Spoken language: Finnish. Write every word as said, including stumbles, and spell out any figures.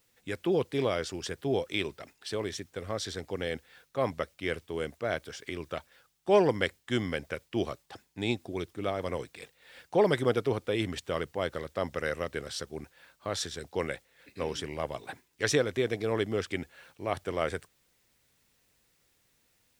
Ja tuo tilaisuus ja tuo ilta, se oli sitten Hassisen koneen comeback-kiertueen päätösilta, kolmekymmentätuhatta. Niin kuulit kyllä aivan oikein. kolmekymmentätuhatta ihmistä oli paikalla Tampereen Ratinassa, kun Hassisen kone nousi lavalle. Ja siellä tietenkin oli myöskin lahtelaiset